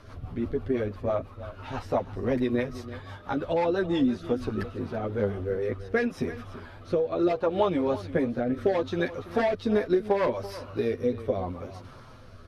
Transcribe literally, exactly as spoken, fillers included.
be prepared for HACCP readiness, and all of these facilities are very, very expensive. So a lot of money was spent, and fortunate, fortunately for us, the egg farmers,